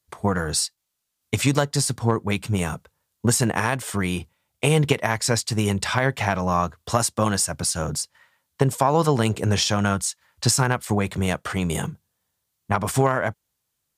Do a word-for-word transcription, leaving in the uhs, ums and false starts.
Porters. If you'd like to support Wake Me Up, listen ad-free, and get access to the entire catalog plus bonus episodes, then follow the link in the show notes to sign up for Wake Me Up Premium. Now, before our ep-